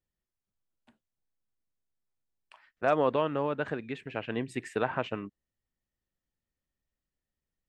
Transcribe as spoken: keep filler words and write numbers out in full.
لا، موضوع ان هو دخل الجيش مش عشان يمسك سلاح، عشان